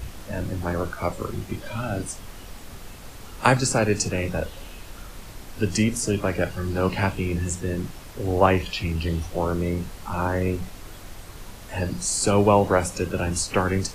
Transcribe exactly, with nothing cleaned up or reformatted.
and in my recovery, because I've decided today that the deep sleep I get from no caffeine has been life-changing for me. I am so well rested that I'm starting to